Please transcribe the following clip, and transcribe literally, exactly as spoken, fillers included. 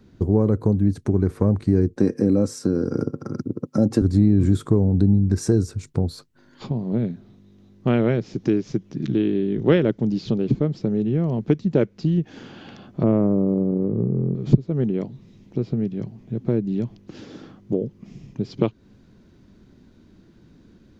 droit à la conduite pour les femmes qui a été, hélas, euh, interdit jusqu'en deux mille seize, je pense. Oh, ouais. Ouais, ouais, c'était, c'était les... ouais, la condition des femmes s'améliore hein. Petit à petit. Euh, ça s'améliore. Ça s'améliore. Il n'y a pas à dire. Bon, j'espère.